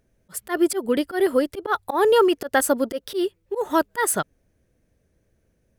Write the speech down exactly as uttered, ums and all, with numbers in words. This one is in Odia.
ଦସ୍ତାବିଜଗୁଡ଼ିକରେ ହୋଇଥିବା ଅନିୟମିତତା ସବୁ ଦେଖି ମୁଁ ହତାଶ।